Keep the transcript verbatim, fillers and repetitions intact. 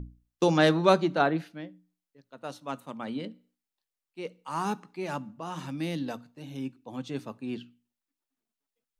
تو محبوبہ کی تعریف میں ایک قطع سماعت فرمائیے کہ آپ کے ابا ہمیں لگتے ہیں ایک پہنچے فقیر،